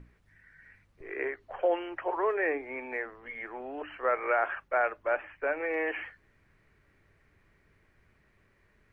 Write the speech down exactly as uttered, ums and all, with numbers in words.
کنترل این ویروس و رهبر بستنش